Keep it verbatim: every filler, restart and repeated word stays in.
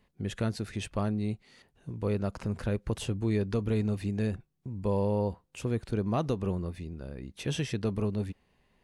mieszkańców Hiszpanii, bo jednak ten kraj potrzebuje dobrej nowiny, bo człowiek, który ma dobrą nowinę i cieszy się dobrą nowiną,